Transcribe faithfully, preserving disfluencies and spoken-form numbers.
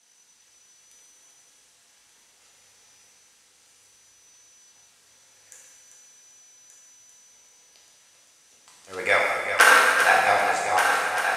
There we go. There we go. That belt is gone.